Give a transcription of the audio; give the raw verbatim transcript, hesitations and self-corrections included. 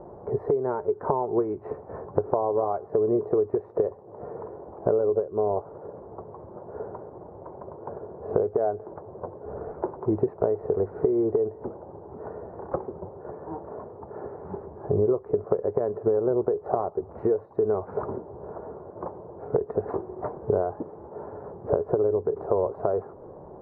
You can see now it can't reach the far right, so we need to adjust it a little bit more. So again, you just basically feed in, and you're looking for it again to be a little bit tight, but just enough for it to, there, so it's a little bit taut. So